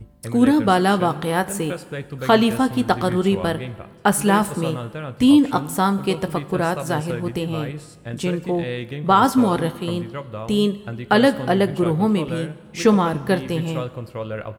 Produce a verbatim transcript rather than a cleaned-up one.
कूरा बाला वाक़यात से खलीफा की तकर्रुरी पर असलाफ में तीन अक़साम के तफक्कुरात ज़ाहिर होते हैं, जिनको बाज़ मुअर्रिख़ीन तीन अलग अलग ग्रोहों में भी शुमार करते हैं।